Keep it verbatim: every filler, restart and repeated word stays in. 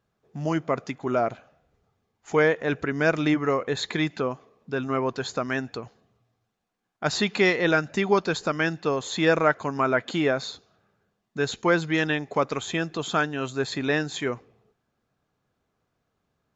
muy particular. Fue el primer libro escrito del Nuevo Testamento. Así que el Antiguo Testamento cierra con Malaquías, después vienen cuatrocientos años de silencio.